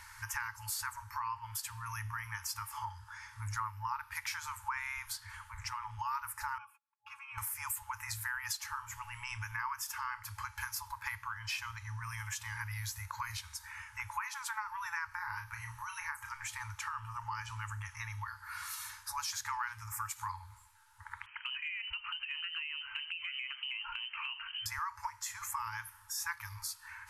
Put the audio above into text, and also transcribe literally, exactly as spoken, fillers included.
to tackle several problems to really bring that stuff home. We've drawn a lot of pictures of waves. We've drawn a lot of kind of giving you a feel for what these various terms really mean, but now it's time to put pencil to paper and show that you really understand how to use the equations. The equations are not really that bad, but you really have to understand the terms, otherwise you'll never get anywhere. So let's just go right into the first problem. zero point two five seconds